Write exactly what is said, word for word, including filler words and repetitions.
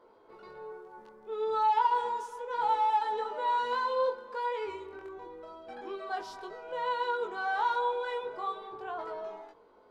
Mas tu meu não encontrou.